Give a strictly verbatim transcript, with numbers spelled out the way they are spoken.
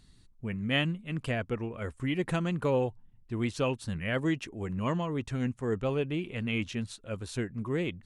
When men and capital are free to come and go, there results an average or normal return for ability and agents of a certain grade.